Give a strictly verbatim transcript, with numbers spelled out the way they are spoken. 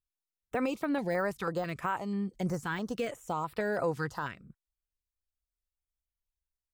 They're made from the rarest organic cotton and designed to get softer over time.